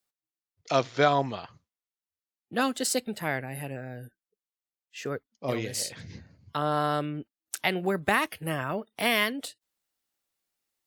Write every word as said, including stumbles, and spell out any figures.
Of Velma. No, just sick and tired. I had a short oh, illness. Yeah. Um, and we're back now, and